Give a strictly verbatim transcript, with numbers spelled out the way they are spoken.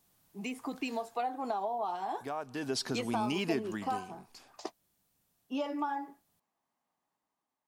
discutimos por alguna bobada. God did this because we needed redeemed. Y el man